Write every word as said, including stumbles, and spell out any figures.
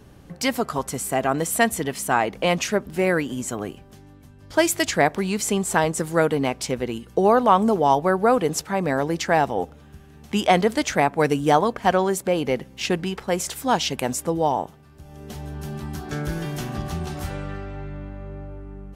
Difficult to set on the sensitive side and trip very easily. Place the trap where you've seen signs of rodent activity or along the wall where rodents primarily travel. The end of the trap where the yellow petal is baited should be placed flush against the wall.